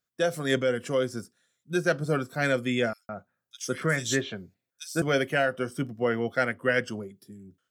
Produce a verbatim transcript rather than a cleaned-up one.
definitely a better choice. Is this episode is kind of the uh, the transition. This is where the character of Superboy will kind of graduate to